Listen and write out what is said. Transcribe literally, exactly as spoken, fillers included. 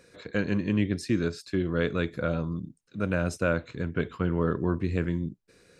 And, and and you can see this too, right? Like um, the Nasdaq and Bitcoin were were behaving